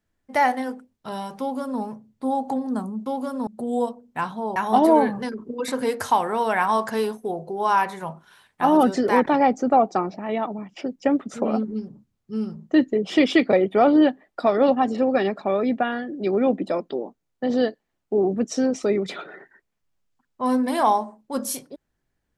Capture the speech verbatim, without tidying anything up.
带那个呃多功能多功能多功能锅，然后然后就是哦那个锅是可以烤肉，然后可以火锅啊这种，然后哦，知我就带。大概知道长啥样，哇，是真不错了。嗯嗯嗯，对对，是是可以，主要是烤肉的话，其实我感觉烤肉一般牛肉比较多，但是我不吃，所以我就我没有，我记。